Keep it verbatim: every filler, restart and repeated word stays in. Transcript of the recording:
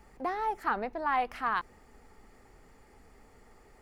ได้ค่ะไม่เป็นไรค่ะ